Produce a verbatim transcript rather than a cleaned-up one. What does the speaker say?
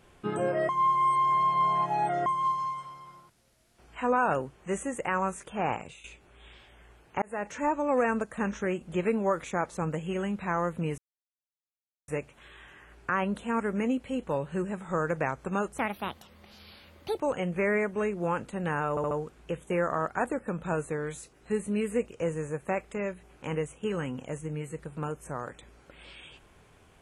Hello, this is Alice Cash. As I travel around the country giving workshops on the healing power of music, I encounter many people who have heard about the Mozart effect. People invariably want to know if there are other composers whose music is as effective and as healing as the music of Mozart.